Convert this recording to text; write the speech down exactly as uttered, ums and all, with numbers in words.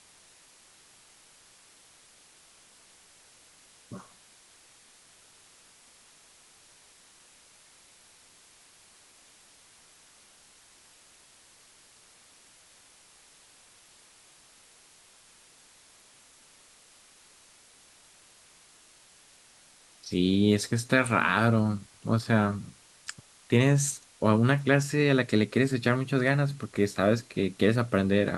Sí, es que está raro. O sea, tienes o una clase a la que le quieres echar muchas ganas porque sabes que quieres aprender